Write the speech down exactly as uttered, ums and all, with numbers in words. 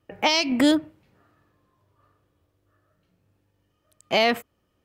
egg, F